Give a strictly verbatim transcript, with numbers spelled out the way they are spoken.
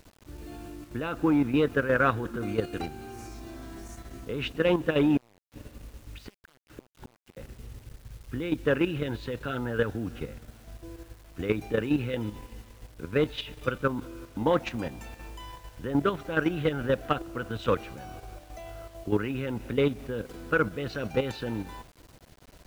Pleacoi vietre rahut vietrit, ești trenta i, plejtë rihen se kanë edhe huqe, plejtë rihen veç për të moqmen, dhe ndofta rihen dhe pak për të soqmen. Ku rihen plejtë për besa besën,